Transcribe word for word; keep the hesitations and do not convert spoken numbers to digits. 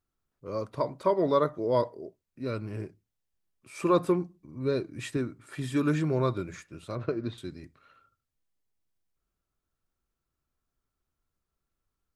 Ya tam tam olarak o, o- yani suratım ve işte fizyolojim ona dönüştü. Sana öyle söyleyeyim.